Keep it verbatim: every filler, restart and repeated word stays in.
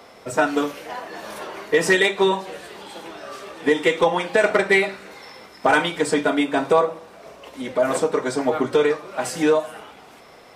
Pasando. Es el eco del que como intérprete, para mí que soy también cantor, y para nosotros que somos cultores, ha sido